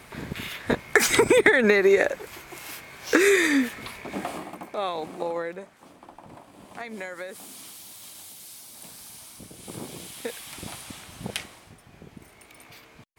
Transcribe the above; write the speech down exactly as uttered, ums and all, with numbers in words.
You're an idiot. Oh, Lord. I'm nervous.